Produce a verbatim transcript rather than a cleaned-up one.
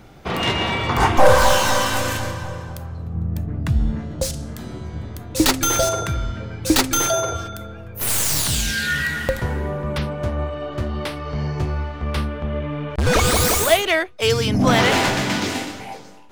Later, alien planet.